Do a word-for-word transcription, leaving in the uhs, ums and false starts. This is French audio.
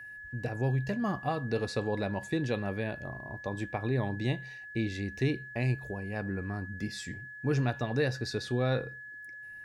d'avoir eu tellement hâte de recevoir de la morphine. J'en avais entendu parler en bien et j'ai été incroyablement déçu. Moi, je m'attendais à ce que ce soit